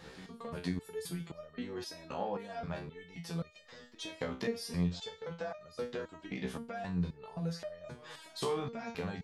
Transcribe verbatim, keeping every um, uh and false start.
what people gonna do for this week or whatever. You were saying, oh yeah, man, you need to like check out this and you just check out that. And it's like there could be a different band and all this carry on. So I went back and I